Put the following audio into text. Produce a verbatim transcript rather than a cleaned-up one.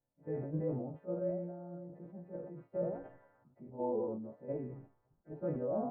depende mucho de la inteligencia artificial. Tipo, no sé, pienso yo,